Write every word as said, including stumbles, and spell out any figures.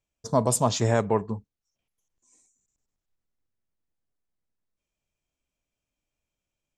بسمع بسمع شهاب برضو.